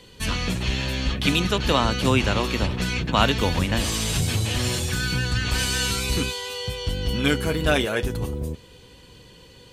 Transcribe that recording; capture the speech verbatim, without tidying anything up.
さあ、君にとっては脅威だろうけど、悪く思いなよ。ふん、抜かりない相手とは。